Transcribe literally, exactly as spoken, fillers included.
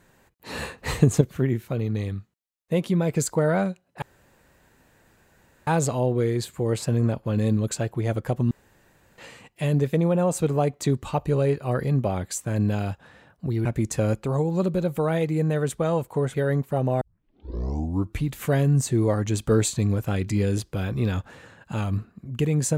It's a pretty funny name. Thank you, Mike Esquera. As always, for sending that one in. Looks like we have a couple more. And if anyone else would like to populate our inbox, then uh, we're happy to throw a little bit of variety in there as well. Of course, hearing from our repeat friends who are just bursting with ideas, but, you know, um, getting some